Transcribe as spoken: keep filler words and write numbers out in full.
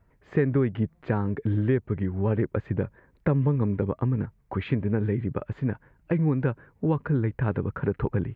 ꯁꯦꯟꯗꯣꯏꯒꯤ ꯆꯥꯡ ꯂꯦꯞꯄꯒꯤ ꯋꯥꯔꯦꯞ ꯑꯁꯤꯗ ꯇꯝꯕ ꯉꯝꯗꯕ ꯑꯃꯅ ꯀꯣꯏꯁꯤꯟꯗꯨꯅ ꯂꯩꯔꯤꯕ ꯑꯁꯤꯅ ꯑꯩꯉꯣꯟꯗ ꯋꯥꯈꯜ ꯂꯩꯇꯥꯗꯕ ꯈꯔ ꯊꯣꯛꯍꯜꯂꯤ꯫